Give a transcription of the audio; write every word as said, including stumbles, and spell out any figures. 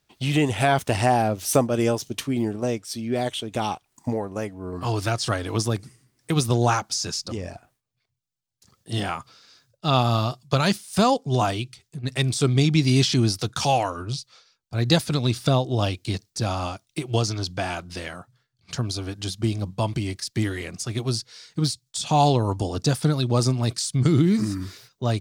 you didn't have to have somebody else between your legs. So you actually got more leg room. Oh, that's right. It was like, it was the lap system. Yeah. Yeah. Uh, but I felt like, and, and so maybe the issue is the cars, but I definitely felt like it, uh, it wasn't as bad there in terms of it just being a bumpy experience. Like it was, it was tolerable. It definitely wasn't like smooth, mm. like